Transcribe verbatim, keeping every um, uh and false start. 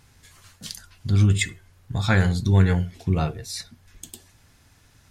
Dorzucił, machając dłonią kulawiec.